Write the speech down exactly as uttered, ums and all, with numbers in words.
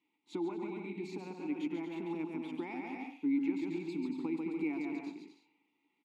So whether you need to set up an extraction lab from scratch, or you just need some replacement gaskets,